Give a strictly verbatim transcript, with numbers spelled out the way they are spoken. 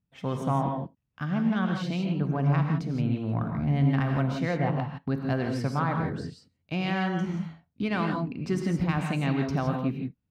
sexual assault, I'm not ashamed of what happened to me anymore, and I want to share that with other survivors. And, you know, just in passing, I would tell a few